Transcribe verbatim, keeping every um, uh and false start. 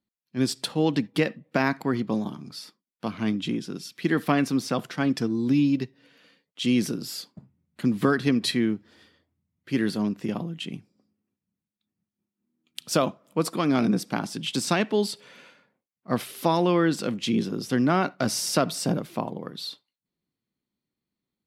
and is told to get back where he belongs, behind Jesus. Peter finds himself trying to lead Jesus, convert him to Peter's own theology. So, what's going on in this passage? Disciples are followers of Jesus. They're not a subset of followers.